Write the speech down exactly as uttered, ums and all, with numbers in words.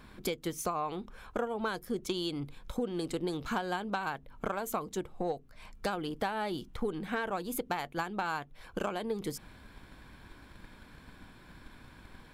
เจ็ดจุดสอง รองลงมาคือจีนทุน หนึ่งจุดหนึ่ง พันล้านบาทร้อยละ สองจุดหก เกาหลีใต้ทุนห้าร้อยยี่สิบแปดล้านบาทร้อยละ หนึ่งจุด